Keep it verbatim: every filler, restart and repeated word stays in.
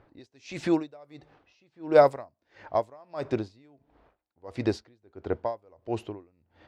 este și fiul lui David și fiul lui Avram. Avram mai târziu va fi descris de către Pavel, apostolul, în